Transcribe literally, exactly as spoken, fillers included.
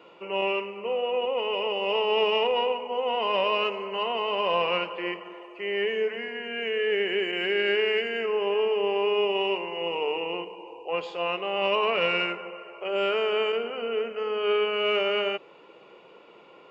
Sana